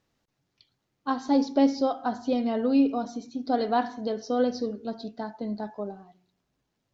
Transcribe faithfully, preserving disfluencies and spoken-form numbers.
Assai spesso assieme a lui ho assistito al levarsi del sole sulla città tentacolare.